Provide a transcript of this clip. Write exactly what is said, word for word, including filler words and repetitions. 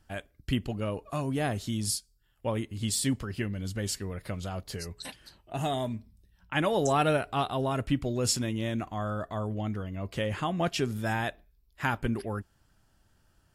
people go, oh yeah, he's well, he, he's superhuman is basically what it comes out to. Um, I know a lot of a, a lot of people listening in are are wondering, okay, how much of that happened or